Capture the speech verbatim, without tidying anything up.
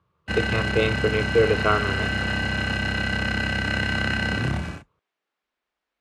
The campaign for nuclear disarmament.